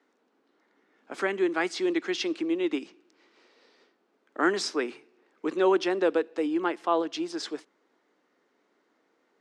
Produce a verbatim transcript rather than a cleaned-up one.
A friend who invites you into Christian community earnestly, with no agenda, but that you might follow Jesus with